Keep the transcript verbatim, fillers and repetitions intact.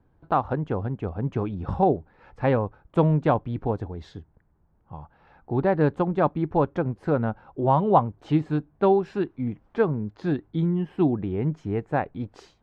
到很久很久很久以后才有宗教逼迫这回事。啊，古代的宗教逼迫政策呢，往往其实都是与政治因素连结在一起。